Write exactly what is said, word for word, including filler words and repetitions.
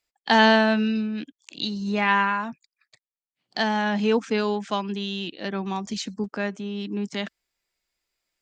Ehm, ja, eh, heel veel van die romantische boeken die nu tegen